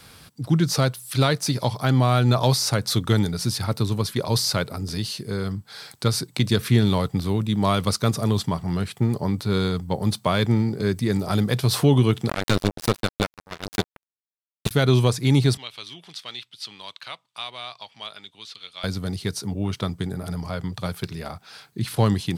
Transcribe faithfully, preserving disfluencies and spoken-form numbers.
gute Zeit, vielleicht sich auch einmal eine Auszeit zu gönnen. Das ist ja, hat ja sowas wie Auszeit an sich. Das geht ja vielen Leuten so, die mal was ganz anderes machen möchten. Und bei uns beiden, die in einem etwas vorgerückten Alter sind, ist das ja vielleicht. Ich werde sowas Ähnliches mal versuchen, zwar nicht bis zum Nordkap, aber auch mal eine größere Reise, wenn ich jetzt im Ruhestand bin in einem halben, dreiviertel Jahr. Ich freue mich jedenfalls.